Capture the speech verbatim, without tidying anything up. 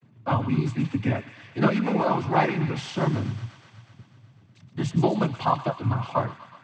How easily forget. You know, even when I was writing the sermon, this moment popped up in my heart.